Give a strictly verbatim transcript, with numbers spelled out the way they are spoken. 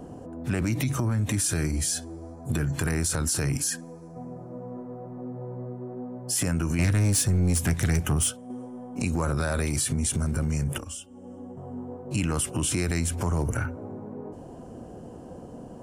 Levítico veintiséis, del tres al seis. Si anduviereis en mis decretos, y guardareis mis mandamientos, y los pusiereis por obra,